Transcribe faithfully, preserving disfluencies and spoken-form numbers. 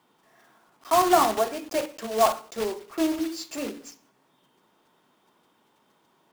How long will it take to walk to Queen Street?